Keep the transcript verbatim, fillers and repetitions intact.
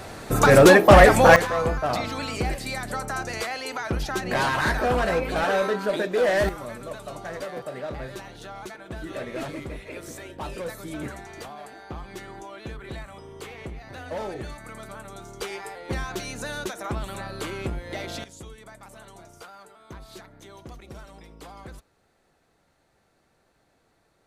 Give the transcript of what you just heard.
Esperando ele falar strike pra lutar. Caraca, mano, o cara anda de J B L, mano. Não, tá no carregador, tá ligado? Mas aqui, tá ligado? Patrocínio. Oh.